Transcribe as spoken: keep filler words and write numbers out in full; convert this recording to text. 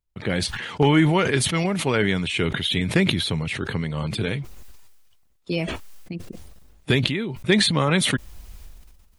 Guys, well, we've, it's been wonderful to have you on the show, Christine. Thank you so much for coming on today. Yeah, thank you. Thank you. Thanks, Simonis, for